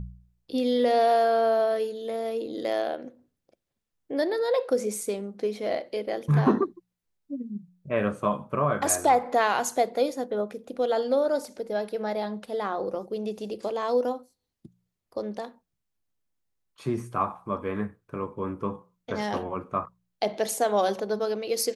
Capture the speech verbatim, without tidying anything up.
Il, il, il... Non, non è così semplice in realtà. Eh, lo so, però è bello. Aspetta, aspetta, io sapevo che tipo la loro si poteva chiamare anche Lauro, quindi ti dico Lauro, conta? Ci sta, va bene, te lo conto per Eh, stavolta. è per stavolta, dopo che mi hai chiesto